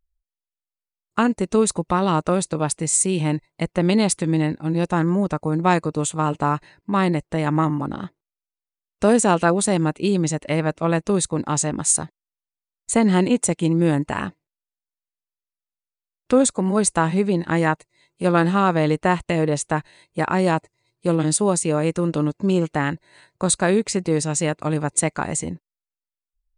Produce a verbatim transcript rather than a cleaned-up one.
Antti Tuisku palaa toistuvasti siihen, että menestyminen on jotain muuta kuin vaikutusvaltaa, mainetta ja mammonaa. Toisaalta useimmat ihmiset eivät ole Tuiskun asemassa. Sen hän itsekin myöntää. Tuisku muistaa hyvin ajat, jolloin haaveili tähteydestä, ja ajat, jolloin suosio ei tuntunut miltään, koska yksityisasiat olivat sekaisin.